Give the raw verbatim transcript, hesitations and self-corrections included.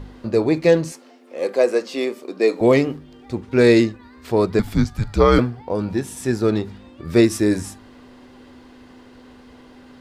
the weekends, uh, Kaizer Chiefs, they're going to play for the first time on this season versus